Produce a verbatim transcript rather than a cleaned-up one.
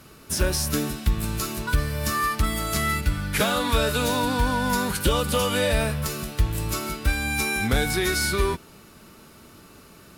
Cesty, kam vedú, kto to vie, medzi slúb